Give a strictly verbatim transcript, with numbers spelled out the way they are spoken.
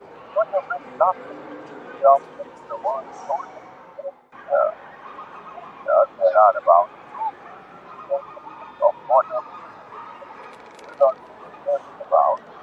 about